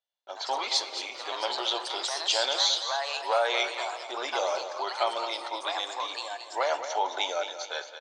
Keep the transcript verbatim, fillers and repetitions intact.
Until recently, the members of the genus Rhyperion were commonly included in the Rhampholion instead.